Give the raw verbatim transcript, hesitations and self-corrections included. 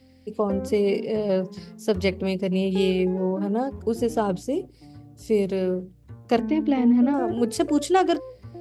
कौन से सब्जेक्ट में करनी है, ये वो है ना, उस हिसाब से फिर करते हैं प्लान, है ना। मुझसे पूछना अगर